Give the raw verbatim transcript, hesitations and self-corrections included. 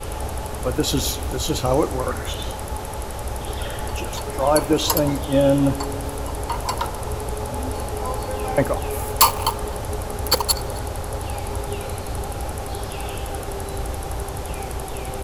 But this is this is how it works. Just drive this thing in. And go.